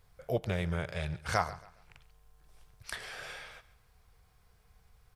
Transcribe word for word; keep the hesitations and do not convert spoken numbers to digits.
opnemen en gaan.